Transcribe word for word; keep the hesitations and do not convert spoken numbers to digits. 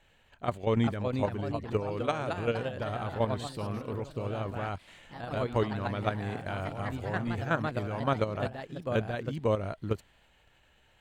افغانی در مقابل دلار در افغانستان رخ داده و پایین آمدن افغانی هم ادامه دارد. در این باره لطفا